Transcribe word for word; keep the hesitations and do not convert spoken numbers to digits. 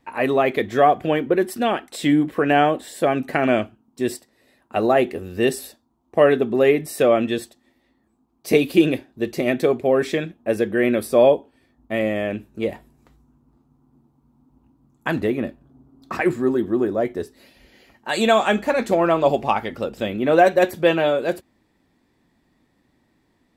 I like a drop point, but it's not too pronounced, so I'm kind of just, I like this part of the blade, so I'm just taking the Tanto portion as a grain of salt, and yeah. I'm digging it. I really, really like this. Uh, you know, I'm kind of torn on the whole pocket clip thing. You know, that, that's been a, that's